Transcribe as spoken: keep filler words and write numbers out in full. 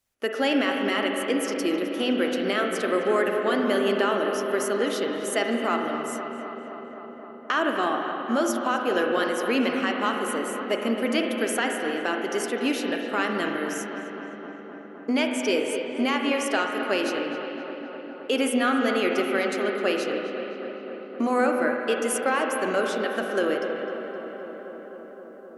The Clay Mathematics Institute of Cambridge announced a reward of one million dollars for solution of seven problems. Out of all, most popular one is Riemann hypothesis that can predict precisely about the distribution of prime numbers. Next is Navier-Stokes equation. It is nonlinear differential equation. Moreover, it describes the motion of the fluid.